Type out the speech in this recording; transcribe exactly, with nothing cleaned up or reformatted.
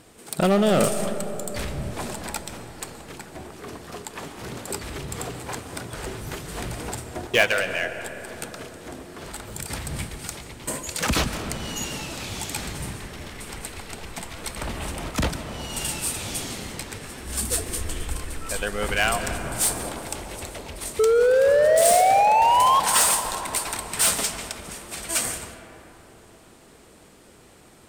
I don't know. Yeah, they're in there. Yeah, they're moving out.